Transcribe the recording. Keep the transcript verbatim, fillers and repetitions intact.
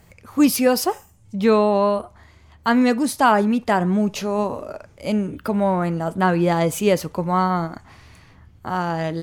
juiciosa. Yo, a mí me gustaba imitar mucho en, como en las navidades y eso, como a, a